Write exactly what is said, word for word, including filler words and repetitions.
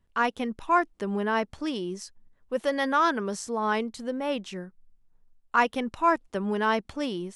I can part them when I please, with an anonymous line to the Major. I can part them when I please.